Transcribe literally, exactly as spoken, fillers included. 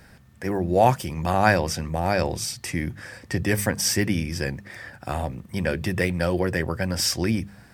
They were walking miles and miles to to different cities, and um, you know, did they know where they were going to sleep?